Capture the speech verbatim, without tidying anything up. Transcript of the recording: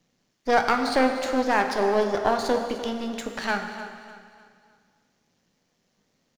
The answer to that was also beginning to come.